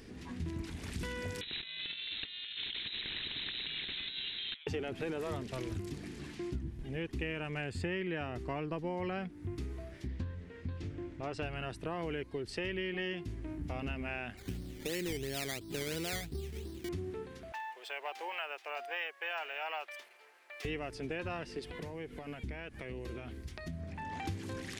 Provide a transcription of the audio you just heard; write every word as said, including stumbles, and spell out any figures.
asi läheb selja tagant alla. Nüüd keerame selja kalda poole. Laseme ennast rahulikult selili. Paneme selili jalad tööle. Kui sa juba tunned, et oled vee peal ja jalad viivad sind edasi, siis proovi panna käed ka juurde.